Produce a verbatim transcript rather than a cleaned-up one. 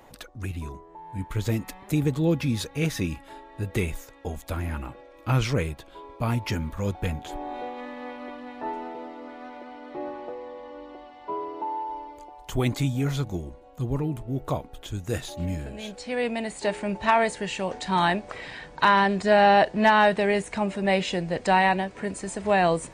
Radio, we present David Lodge's essay, The Death of Diana, as read by Jim Broadbent. Twenty years ago, the world woke up to this news. The Interior Minister from Paris for a short time, and uh, now there is confirmation that Diana, Princess of Wales,